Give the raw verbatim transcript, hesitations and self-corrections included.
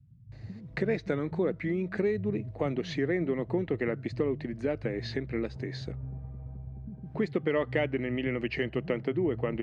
che restano ancora più increduli quando si rendono conto che la pistola utilizzata è sempre la stessa. Questo però accade nel millenovecentottantadue, quando